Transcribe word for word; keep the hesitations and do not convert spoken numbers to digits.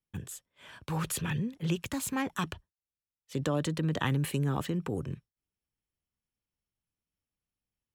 »Bootsmann, leg das mal ab.« Sie deutete mit einem Finger auf den Boden.